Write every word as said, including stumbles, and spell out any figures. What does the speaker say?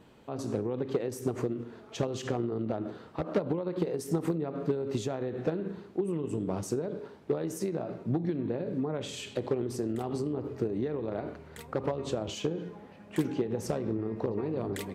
bahseder. Buradaki esnafın çalışkanlığından, hatta buradaki esnafın yaptığı ticaretten uzun uzun bahseder. Dolayısıyla bugün de Maraş ekonomisinin nabzını attığı yer olarak Kapalı Çarşı Türkiye'de saygınlığını korumaya devam etmek.